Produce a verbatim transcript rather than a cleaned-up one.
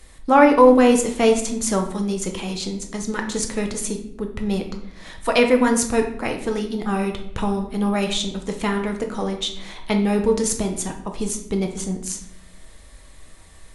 Laurie always effaced himself on these occasions as much as courtesy would permit, for everyone spoke gratefully in ode, poem, and oration of the founder of the college and noble dispenser of his beneficence.